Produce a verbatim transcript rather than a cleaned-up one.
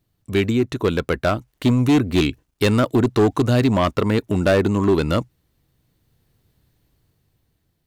വെടിയേറ്റ് കൊല്ലപ്പെട്ട കിംവീർ ഗിൽ എന്ന ഒരു തോക്കുധാരി മാത്രമേ ഉണ്ടായിരുന്നുള്ളൂവെന്ന്